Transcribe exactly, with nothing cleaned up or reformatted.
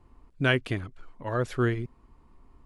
Night Camp, R three,